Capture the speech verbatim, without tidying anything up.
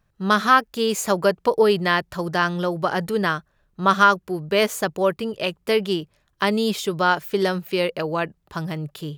ꯃꯍꯥꯛꯀꯤ ꯁꯧꯒꯠꯄ ꯑꯣꯏꯅ ꯊꯧꯗꯥꯡ ꯂꯧꯕ ꯑꯗꯨꯅ ꯃꯍꯥꯛꯄꯨ ꯕꯦꯁꯠ ꯁꯄꯣꯔꯇꯤꯡ ꯑꯦꯛꯇꯔꯒꯤ ꯑꯅꯤꯁꯨꯕ ꯐꯤꯜꯝꯐꯦꯌꯔ ꯑꯦꯋꯥꯔꯗ ꯐꯪꯍꯟꯈꯤ꯫